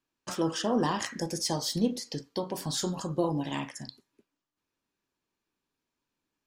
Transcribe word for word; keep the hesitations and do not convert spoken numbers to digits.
vloog zo laag dat het zelfs nipt de toppen van sommige bomen raakte.